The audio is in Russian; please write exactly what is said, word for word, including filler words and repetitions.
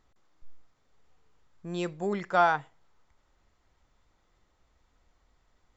не булька